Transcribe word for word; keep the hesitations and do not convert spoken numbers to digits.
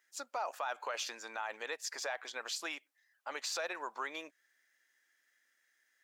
It's about five questions in nine minutes because hackers never sleep. I'm excited we're bringing